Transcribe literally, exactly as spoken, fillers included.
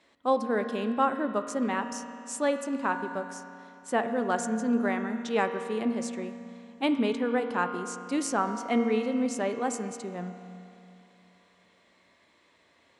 Old Hurricane bought her books and maps, slates and copybooks, set her lessons in grammar, geography, and history, and made her write copies, do sums, and read and recite lessons to him.